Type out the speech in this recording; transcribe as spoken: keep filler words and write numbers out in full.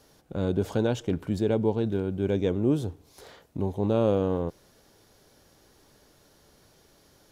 euh, de freinage qui est le plus élaboré de, de la gamme loose. Donc on a un,